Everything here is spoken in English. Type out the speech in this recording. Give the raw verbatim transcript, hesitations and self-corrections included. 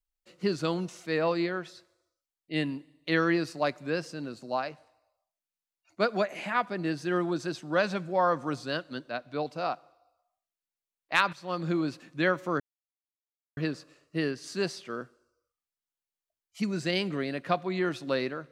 his own failures in areas like this in his life. But what happened is there was this reservoir of resentment that built up. Absalom, who was there for his, his sister, he was angry, and a couple years later,